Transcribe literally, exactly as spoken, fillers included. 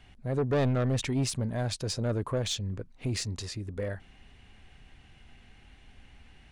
Neither Ben nor Mister Eastman asked us another question, but hastened to see the bear.